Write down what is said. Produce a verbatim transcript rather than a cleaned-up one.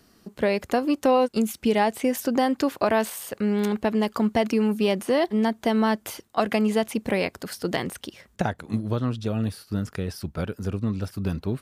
projektowi to inspiracje studentów oraz mm, pewne kompendium wiedzy na temat organizacji projektów studenckich. Tak, uważam, że działalność studencka jest super, zarówno dla studentów,